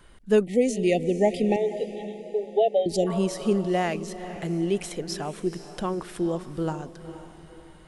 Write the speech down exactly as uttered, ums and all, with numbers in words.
The grizzly of the Rocky Mountain, who wobbles on his hind legs and licks himself with a tongue full of blood.